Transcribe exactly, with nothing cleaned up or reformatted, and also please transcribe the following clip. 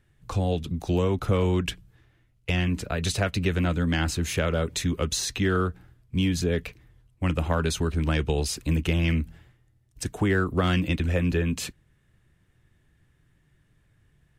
called Glow Code. And I just have to give another massive shout out to Obscure Music, one of the hardest working labels in the game. It's a queer run independent